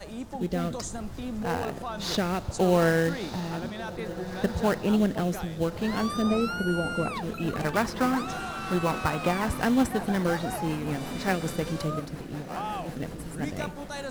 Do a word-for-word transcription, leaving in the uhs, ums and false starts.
We don't uh, shop or uh, support anyone else working on Sundays, so we won't go out to eat at a restaurant. We won't buy gas unless it's an emergency. You know, if the child is sick, you take them to the E R, even if it's a Sunday.